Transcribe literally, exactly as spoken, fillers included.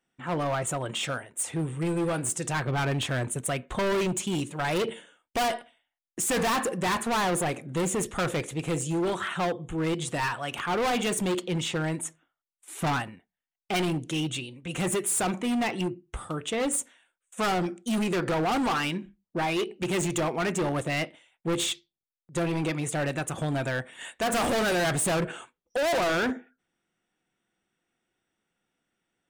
hello, I sell insurance. Who really wants to talk about insurance? It's like pulling teeth, right? But so that's that's why I was like, this is perfect, because you will help bridge that. Like, how do I just make insurance fun and engaging? Because it's something that you purchase from, you either go online, right? Because you don't want to deal with it, which don't even get me started. That's a whole nother, that's a whole nother episode. Or